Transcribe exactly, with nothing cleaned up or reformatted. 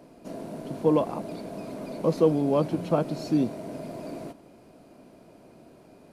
to follow up. Also, we want to try to see